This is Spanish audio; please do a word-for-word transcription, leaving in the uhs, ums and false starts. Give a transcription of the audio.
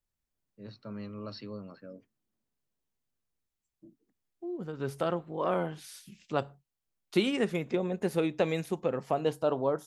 Eso también no la sigo demasiado. Uh, desde Star Wars. La... Sí, definitivamente soy también súper fan de Star Wars.